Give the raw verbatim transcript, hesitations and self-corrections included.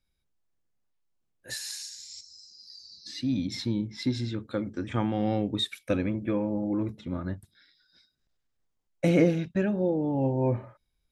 Sì, sì, sì, sì, sì, ho capito. Diciamo, puoi sfruttare meglio quello che ti rimane. Eh, però